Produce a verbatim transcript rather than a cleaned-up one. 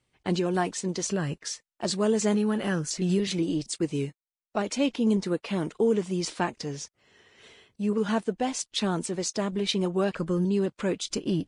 and your likes and dislikes, as well as anyone else who usually eats with you. By taking into account all of these factors, you will have the best chance of establishing a workable new approach to eat.